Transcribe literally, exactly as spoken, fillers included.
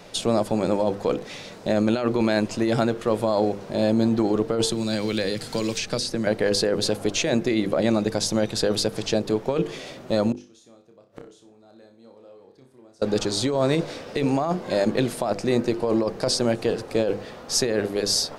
Xru nafu minnu għaw koll. Mill-argument li ħan ipprovaw minduru persuna jew le jekk kollokx customer care service effiċjenti, iva jien għandi customer care service effiċjenti wkoll, mhux kwestjoni tibgħat persuna li hemm jew jew tinfluwenza d-deċiżjoni, imma il-fatt li inti kollok customer care service